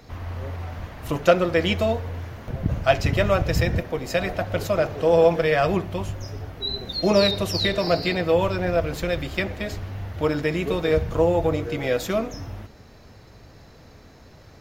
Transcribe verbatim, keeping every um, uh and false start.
frustrando el delito al chequear los antecedentes policiales de estas personas, todos hombres adultos. Uno de estos sujetos mantiene dos órdenes de aprehensiones vigentes por el delito de robo con intimidación